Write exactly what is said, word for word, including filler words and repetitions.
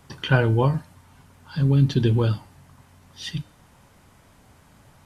declared Ward. "I went to the well." She